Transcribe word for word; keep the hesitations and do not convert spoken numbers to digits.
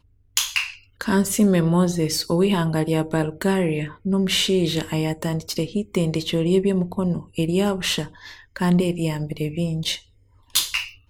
Kassim Moses ow'eihanga rya Bulgaria n'omushaija ayatandikireho itendekero ry'eby'emikono erya busha kandi eriyambire bingi.